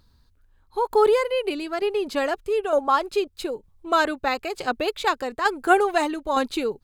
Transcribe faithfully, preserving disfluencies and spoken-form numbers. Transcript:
હું કુરિયરની ડિલિવરીની ઝડપથી રોમાંચિત છું. મારું પેકેજ અપેક્ષા કરતાં ઘણું વહેલું પહોંચ્યું!